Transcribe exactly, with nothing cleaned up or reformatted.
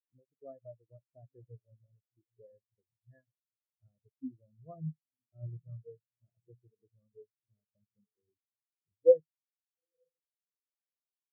multiply by the factors of one minus two squared to the one half. Uh, the t one one uh, Legendre uh, associated Legendre uh, function is this.